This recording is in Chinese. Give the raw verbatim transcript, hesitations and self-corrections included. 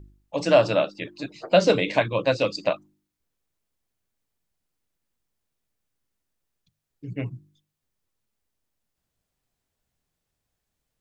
我知道知道，就就但是没看过，但是我知道。嗯哼